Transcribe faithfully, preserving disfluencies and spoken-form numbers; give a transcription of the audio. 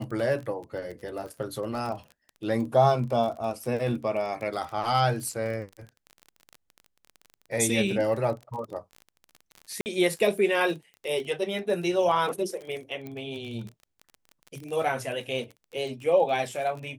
completo que, que las personas le encanta hacer para relajarse eh, y entre Sí, otras cosas. sí, y es que al final eh, yo tenía entendido antes en mi, en mi ignorancia de que el yoga, eso era un, di-